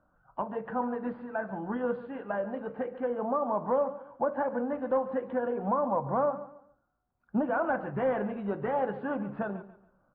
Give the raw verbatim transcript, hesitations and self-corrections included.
I'm just coming at this shit like some real shit. Like, nigga, take care of your mama, bro. What type of nigga don't take care of their mama, bro? Nigga, I'm not your daddy, nigga. Your daddy should be telling me.